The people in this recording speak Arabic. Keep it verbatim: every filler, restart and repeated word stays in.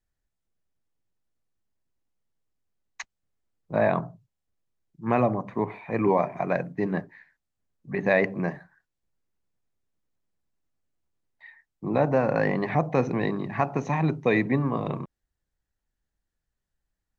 لا يا عم، ملا مطروح حلوة على قدنا بتاعتنا. لا ده يعني حتى يعني حتى ساحل الطيبين ما